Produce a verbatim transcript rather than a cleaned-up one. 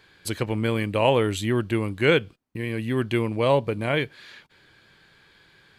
a couple million dollars, you were doing good. You know, you were doing well, but now you,